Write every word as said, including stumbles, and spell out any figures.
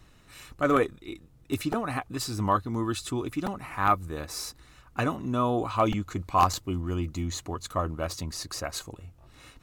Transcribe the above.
By the way, if you don't have, this is the Market Movers tool. If you don't have this, I don't know how you could possibly really do sports card investing successfully.